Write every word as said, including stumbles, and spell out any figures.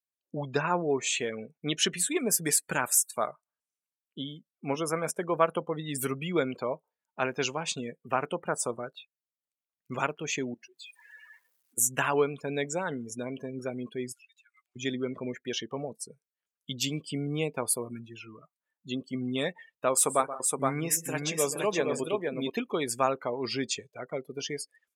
udało się, nie przypisujemy sobie sprawstwa i może zamiast tego warto powiedzieć zrobiłem to, ale też właśnie warto pracować, warto się uczyć. Zdałem ten egzamin, zdałem ten egzamin tutaj z życia, udzieliłem komuś pierwszej pomocy i dzięki mnie ta osoba będzie żyła. Dzięki mnie ta osoba, osoba nie straciła zdrowia, no bo zdrowia, no nie tylko jest walka o życie, tak, ale to też jest